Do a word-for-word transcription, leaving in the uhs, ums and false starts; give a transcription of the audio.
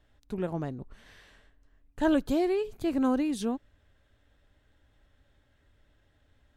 του λεγόμενου. Καλοκαίρι και γνωρίζω